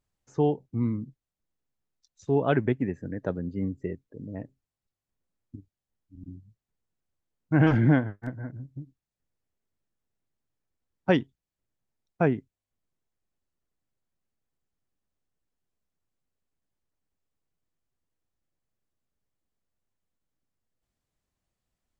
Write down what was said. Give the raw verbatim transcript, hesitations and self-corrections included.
そう、うん。そうあるべきですよね、多分人生ってね。うん。はい、はい。